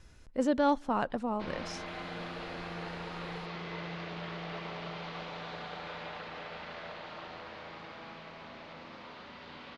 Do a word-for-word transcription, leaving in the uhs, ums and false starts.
Isabel thought of all this.